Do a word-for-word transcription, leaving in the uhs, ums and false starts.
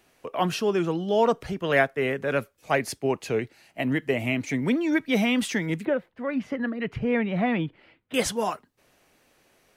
I'm sure there's a lot of people out there that have played sport too and ripped their hamstring. When you rip your hamstring, if you've got a three centimetre tear in your hammy, guess what?